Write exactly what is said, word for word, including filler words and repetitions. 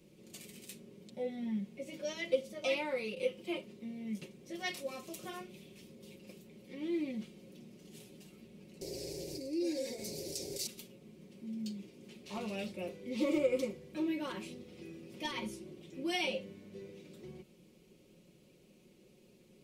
Mm. Is it good? It's it airy. Like, it tastes. Mm. Is it like waffle cone? Mmm. Mm. I don't know, it's good. Oh my gosh. Guys, wait.